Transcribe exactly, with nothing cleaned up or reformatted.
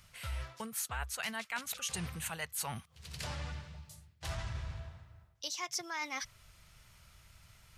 Und zwar zu einer ganz bestimmten Verletzung. Ich hatte mal nach